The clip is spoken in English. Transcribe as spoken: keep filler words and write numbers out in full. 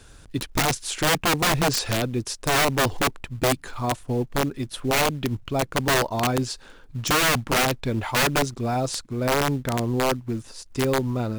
It passed straight over his head, its terrible hooked beak half open, its wide, implacable eyes, jewel bright and hard as glass, glaring downward with still menace.